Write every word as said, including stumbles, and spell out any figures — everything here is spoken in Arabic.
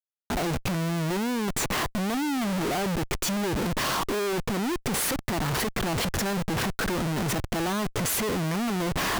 أو كميات من الأرض كتير. وكمية السكر على فكرة في كتار بيفكروا إنه إذا ابتلعت السائل منه